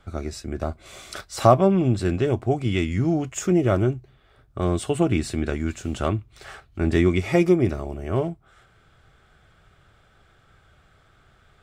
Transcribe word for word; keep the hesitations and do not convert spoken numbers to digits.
가겠습니다. 사 번 문제인데요. 보기에 유춘이라는 어, 소설이 있습니다. 유춘점. 이제 여기 해금이 나오네요.